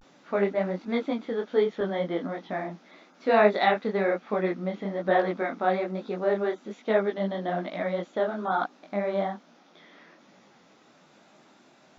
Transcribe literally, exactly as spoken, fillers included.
reported them as missing to the police when they didn't return. Two hours after they were reported missing, the badly burnt body of Nikki Wood was discovered in a known area, seven mile area